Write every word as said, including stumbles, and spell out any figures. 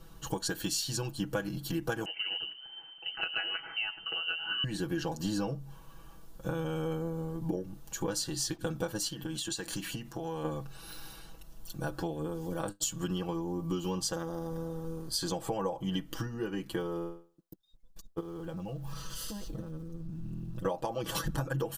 Je crois que ça fait six ans qu'il n'est pas, qu'il est pas les... Ils avaient genre dix ans. Euh, bon, tu vois, c'est, c'est quand même pas facile. Il se sacrifie pour, euh, bah pour euh, voilà, subvenir aux besoins de sa, ses enfants. Alors, il est plus avec euh, euh, la maman. Ouais. Euh, alors, apparemment, il aurait pas mal d'enfants.